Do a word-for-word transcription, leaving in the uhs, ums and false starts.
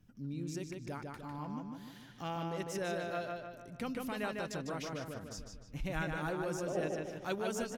music dot com. Um, it's a, a, a come to find out that's a Rush reference, and I was I wasn't